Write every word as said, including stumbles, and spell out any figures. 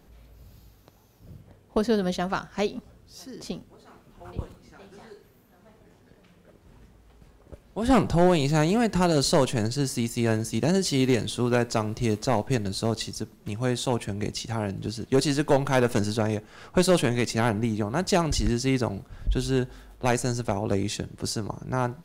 或是有什么想法？还是请。我想偷问一下，就是我想偷问一下，因为它的授权是 C C N C， 但是其实脸书在张贴照片的时候，其实你会授权给其他人，就是尤其是公开的粉丝专页，会授权给其他人利用。那这样其实是一种就是 license violation， 不是吗？那